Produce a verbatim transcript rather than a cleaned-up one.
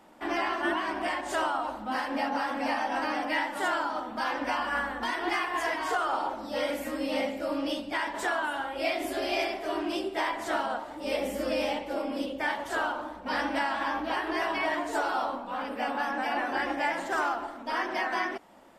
Bangga bangga bangga co, bangga bangga co, Jezu je tu mita co, Jezu je tu mita co, Jezu je tu mita co, bangga bangga co, bangga bangga bangga co, bangga bangga.